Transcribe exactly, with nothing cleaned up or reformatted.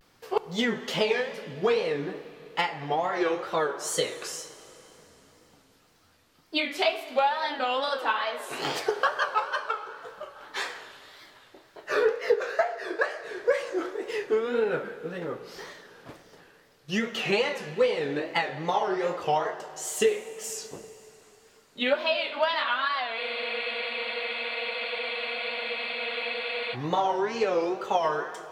You can't win at Mario Kart six. You taste well in Bolo ties. You can't win at Mario Kart six. You hate when I... Mario Kart